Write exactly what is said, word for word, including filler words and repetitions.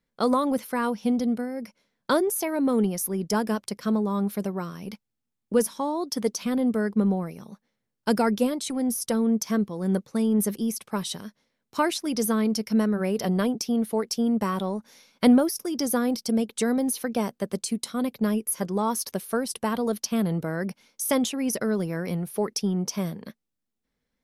along with Frau Hindenburg, unceremoniously dug up to come along for the ride, was hauled to the Tannenberg Memorial, a gargantuan stone temple in the plains of East Prussia, partially designed to commemorate a nineteen fourteen battle and mostly designed to make Germans forget that the Teutonic Knights had lost the First Battle of Tannenberg centuries earlier in fourteen ten.